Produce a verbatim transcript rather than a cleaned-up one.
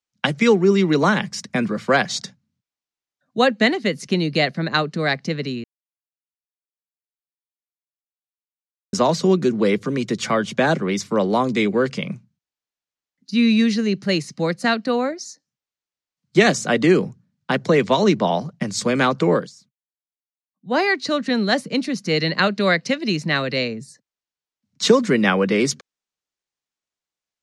I feel really relaxed and refreshed. What benefits can you get from outdoor activities? It's also a good way for me to charge batteries for a long day working. Do you usually play sports outdoors? Yes, I do. I play volleyball and swim outdoors. Why are children less interested in outdoor activities nowadays? Children nowadays